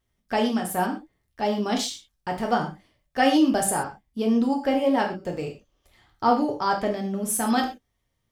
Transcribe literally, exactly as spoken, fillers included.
ಕೈಮಸ, ಕೈಮಷ್ ಅಥವಾ ಕೈಂಬಸ ಎಂದೂ ಕರೆಯಲಾಗುತ್ತದೆ. ಅವು ಆತನನ್ನು ಸಮರ್